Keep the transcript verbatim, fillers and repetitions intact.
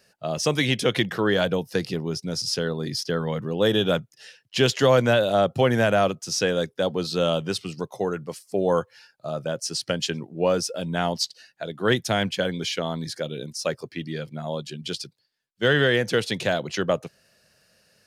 uh, something he took in Korea. I don't think it was necessarily steroid related. I'm just drawing that, uh, pointing that out to say like that was uh, this was recorded before uh, that suspension was announced. Had a great time chatting with Sean. He's got an encyclopedia of knowledge and just a very, very interesting cat, which you're about to